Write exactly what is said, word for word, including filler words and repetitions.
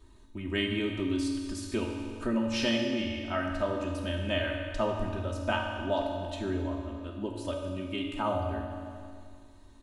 We radioed the list to Skill. Colonel Shang Li, our intelligence man there, teleprinted us back a lot of material on them that looks like the Newgate calendar.